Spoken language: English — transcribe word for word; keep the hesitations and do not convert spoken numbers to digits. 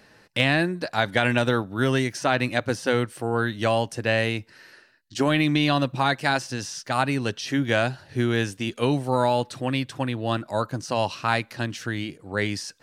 And I've got another really exciting episode for y'all today. Joining me on the podcast is Scotty Lechuga, who is the overall twenty twenty-one Arkansas High Country Race